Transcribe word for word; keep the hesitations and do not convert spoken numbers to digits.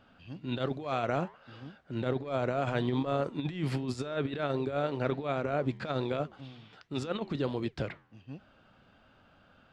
ndarwara ndarwara hanyuma ndivuza biranga nkarwara bikanga nza no kujya mu bitaro